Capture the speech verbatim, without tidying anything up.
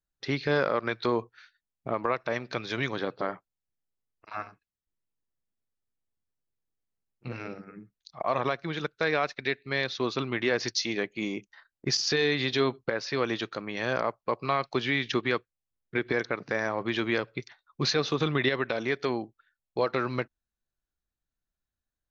ठीक है, और नहीं तो अ, बड़ा टाइम कंज्यूमिंग हो जाता है। हाँ। हम्म। और हालांकि मुझे लगता है कि आज के डेट में सोशल मीडिया ऐसी चीज है कि इससे ये जो पैसे वाली जो कमी है, आप अपना कुछ भी जो भी आप प्रिपेयर करते हैं, हॉबी जो भी आपकी, उसे आप सोशल मीडिया पे डालिए तो वो ऑटोमेटिक